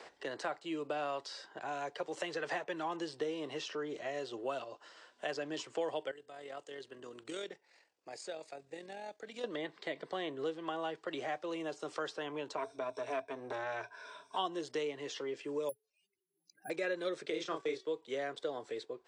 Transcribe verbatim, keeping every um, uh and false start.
Going to talk to you about uh, a couple things that have happened on this day in history as well. As I mentioned before, hope everybody out there has been doing good. Myself, I've been uh, pretty good, man. Can't complain. Living my life pretty happily, and that's the first thing I'm going to talk about that happened uh, on this day in history, if you will. I got a notification on Facebook. Yeah, I'm still on Facebook.